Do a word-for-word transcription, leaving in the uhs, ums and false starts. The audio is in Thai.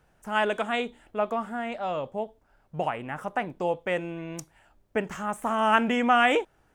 ใช่แล้วก็ให้แล้วก็ให้เออพวกบ่อยนะเขาแต่งตัวเป็นเป็นทาซานดีไหม